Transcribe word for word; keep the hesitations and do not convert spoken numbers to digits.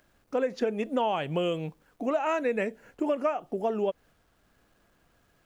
ก็เลยเชิญนิดหน่อยมึงกูเลยอ่าไหนๆทุกคนก็กูก็รวม